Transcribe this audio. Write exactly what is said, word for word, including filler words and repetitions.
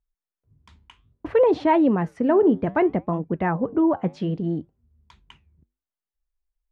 kofunan shayi masu launi daban-daban guda huɗu a jere.